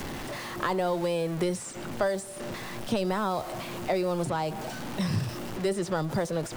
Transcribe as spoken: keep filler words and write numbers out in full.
I know when this first came out, everyone was like, this is from personal ex